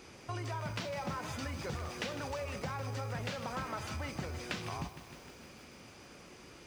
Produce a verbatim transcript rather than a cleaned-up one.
Only got a pair of my sneakers. Wonder where he got them, cause I hit him behind my speakers.